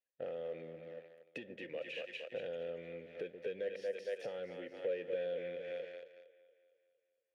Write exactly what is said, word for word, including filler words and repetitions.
Um, didn't do much. Um, the, the next time we played them,